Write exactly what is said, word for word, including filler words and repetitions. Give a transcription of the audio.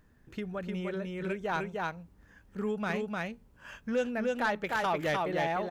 พิมพ์วันนี้หรือยังรู้ไหมรู้ไหมเรื่องนั้นกลายเป็นข่าวใหญ่ไปแล้ว